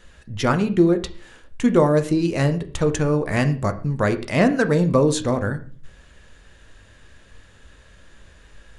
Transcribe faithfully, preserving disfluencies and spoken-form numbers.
Johnny Dooit, to Dorothy and Toto and Button-Bright and the Rainbow's Daughter.